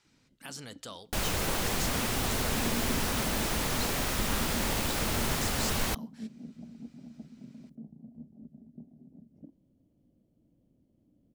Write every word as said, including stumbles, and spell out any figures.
as an adult,